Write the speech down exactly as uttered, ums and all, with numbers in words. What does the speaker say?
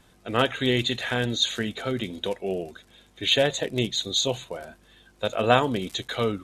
and I created hands free coding dot org to share techniques and software that allow me to code